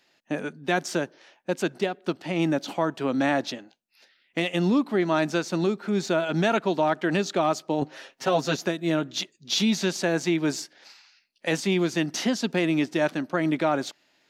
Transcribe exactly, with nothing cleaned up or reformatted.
That's a, that's a depth of pain that's hard to imagine. And, and Luke reminds us, and Luke, who's a, a medical doctor in his gospel, tells us that, you know, J- Jesus, as he was, as he was anticipating his death and praying to God, his